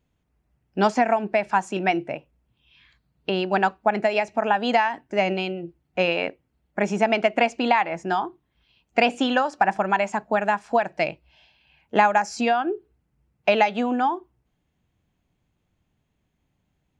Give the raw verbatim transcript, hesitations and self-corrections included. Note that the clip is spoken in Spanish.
No se rompe fácilmente. Y bueno, cuarenta días por la vida tienen eh, precisamente tres pilares, ¿no? Tres hilos para formar esa cuerda fuerte. La oración, el ayuno